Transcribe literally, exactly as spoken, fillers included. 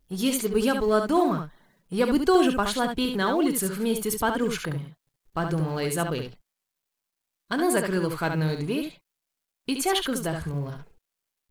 Если бы я была дома, я бы тоже пошла петь на улицах вместе с подружками, подумала Изабель. Она закрыла входную дверь и тяжко вздохнула.